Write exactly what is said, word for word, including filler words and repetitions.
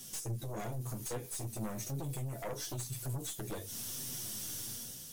Im dualen Konzept sind die neuen Studiengänge ausschließlich berufsbegleitend.